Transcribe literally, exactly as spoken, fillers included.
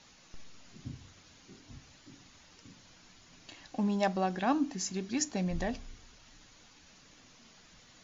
у меня была грамота и серебристая медаль